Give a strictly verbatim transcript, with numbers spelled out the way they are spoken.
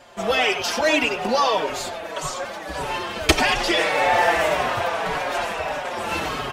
Way trading blows. Catch it!